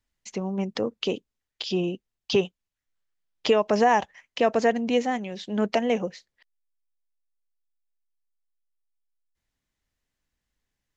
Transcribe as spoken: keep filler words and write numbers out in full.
este momento, ¿qué, qué, qué, qué va a pasar? ¿Qué va a pasar en diez años? No tan lejos.